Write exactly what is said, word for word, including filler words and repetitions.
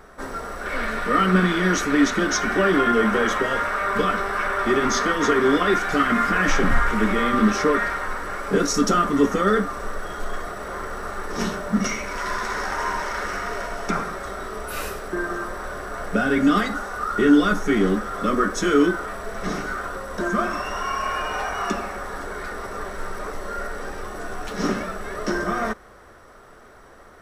There aren't many years for these kids to play Little League Baseball, but it instills a lifetime passion for the game in the short. It's the top of the third. Batting ninth, in left field, number two.